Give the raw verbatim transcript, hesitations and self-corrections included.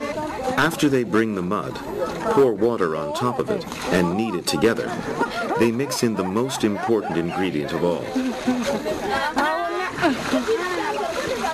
After they bring the mud, pour water on top of it, and knead it together, they mix in the most important ingredient of all.